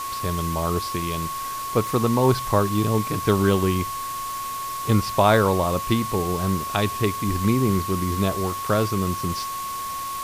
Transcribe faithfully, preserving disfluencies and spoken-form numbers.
him and Marcy, and but for the most part, you don't get to really inspire a lot of people. And I take these meetings with these network presidents and